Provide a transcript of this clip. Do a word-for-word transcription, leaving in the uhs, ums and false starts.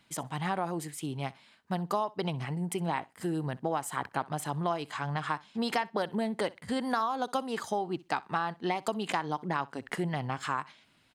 สองพันห้าร้อยหกสิบสี่เนี่ยมันก็เป็นอย่างนั้นจริงๆแหละคือเหมือนประวัติศาสตร์กลับมาซ้ำรอยอีกครั้งนะคะมีการเปิดเมืองเกิดขึ้นเนาะแล้วก็มีโควิดกลับมาและก็มีการล็อกดาวน์เกิดขึ้นน่ะนะคะ